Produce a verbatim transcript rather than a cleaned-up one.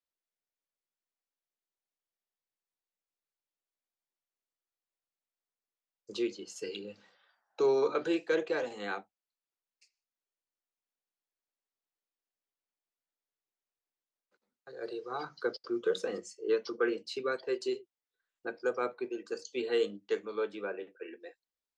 जी, जी, सही है। तो अभी कर क्या रहे हैं आप? अरे वाह! कंप्यूटर साइंस, यह तो बड़ी अच्छी बात है जी। मतलब आपकी दिलचस्पी है इन टेक्नोलॉजी वाले फील्ड में।